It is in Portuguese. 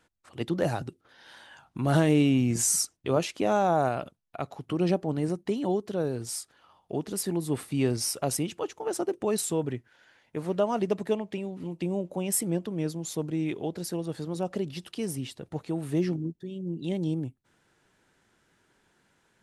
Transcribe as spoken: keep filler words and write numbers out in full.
Falei tudo errado. Mas eu acho que a, a cultura japonesa tem outras outras filosofias. Assim, a gente pode conversar depois sobre. Eu vou dar uma lida porque eu não tenho, não tenho conhecimento mesmo sobre outras filosofias, mas eu acredito que exista, porque eu vejo muito em, em anime.